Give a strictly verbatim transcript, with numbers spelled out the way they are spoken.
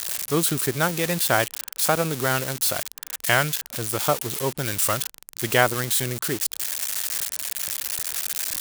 Those who could not get inside sat on the ground outside, and, as the hut was open in front, the gathering soon increased.